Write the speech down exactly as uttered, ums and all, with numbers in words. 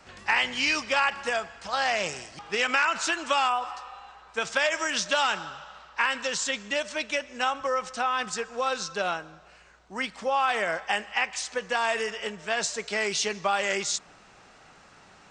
and you got to play. The amounts involved, the favors done, and the significant number of times it was done require an expedited investigation by a